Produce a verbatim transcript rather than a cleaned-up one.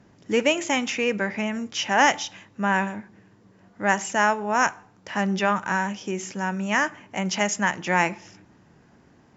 Living Sanctuary Brethren Church, Madrasah Wak Tanjong Al Islamiah and Chestnut Drive